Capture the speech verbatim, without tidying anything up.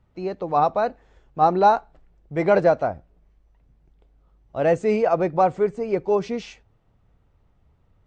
है तो वहां पर मामला बिगड़ जाता है। और ऐसे ही अब एक बार फिर से ये कोशिश